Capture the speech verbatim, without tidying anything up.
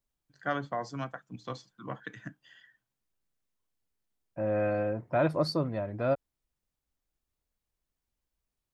اتكعبت في عاصمة تحت مستوى سطح البحر. آه، انت عارف اصلا يعني ده